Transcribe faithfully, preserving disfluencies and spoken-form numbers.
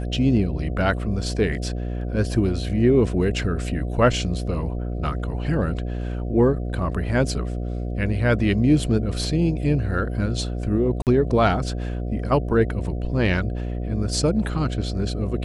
genially back from the States, as to his view of which her few questions, though not coherent, were comprehensive, and he had the amusement of seeing in her, as through a clear glass, the outbreak of a plan and the sudden consciousness of a